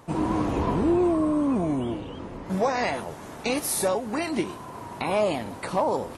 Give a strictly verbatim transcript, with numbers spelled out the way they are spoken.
Ooh. Wow, it's so windy and cold.